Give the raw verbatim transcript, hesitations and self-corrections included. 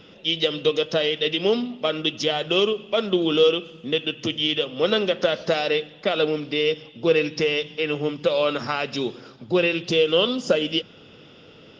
ƴiƴam dogata e ɗaɗi mum ɓandu jaaɗoru ɓandu wuloru neɗɗo toƴiɗo mo nangata taare kala mum de gorelte ene humta on haaju gorelte noon sa yiɗi